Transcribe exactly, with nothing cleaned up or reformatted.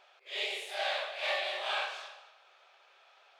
Please stand and watch.